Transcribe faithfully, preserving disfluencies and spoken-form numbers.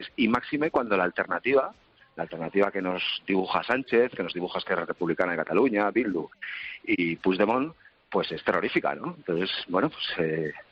y máxime cuando la alternativa, la alternativa que nos dibuja Sánchez, que nos dibuja Esquerra Republicana de Cataluña, Bildu y Puigdemont, pues es terrorífica, ¿no? Entonces, bueno, pues... Eh,